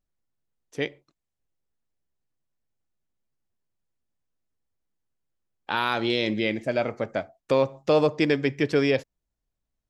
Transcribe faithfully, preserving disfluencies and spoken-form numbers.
Sí. Ah, bien, bien, esa es la respuesta. Todos, todos tienen veintiocho días.